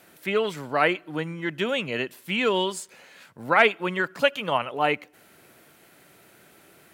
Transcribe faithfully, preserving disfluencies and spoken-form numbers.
feels right when you're doing it. It feels right when you're clicking on it. Like,